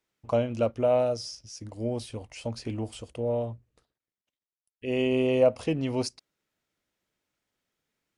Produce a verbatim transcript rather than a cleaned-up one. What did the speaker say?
Quand même de la place, c'est gros sur, tu sens que c'est lourd sur toi. Et après, niveau, st-